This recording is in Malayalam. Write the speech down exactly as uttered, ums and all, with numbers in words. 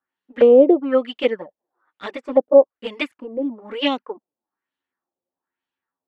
ബ്ലേഡ് ഉപയോഗിക്കരുത്. അത് ചിലപ്പോ എന്റെ സ്കിന്നിൽ മുറിയാക്കും.